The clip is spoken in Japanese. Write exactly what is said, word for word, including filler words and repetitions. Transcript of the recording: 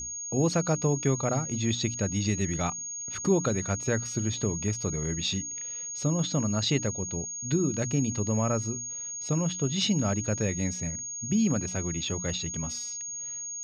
大阪東京から移住してきた ディージェー デビが福岡で活躍する人をゲストでお呼びし、その人の成し得たこと Do だけにとどまらず、その人自身の在り方や源泉 B まで探り紹介していきます。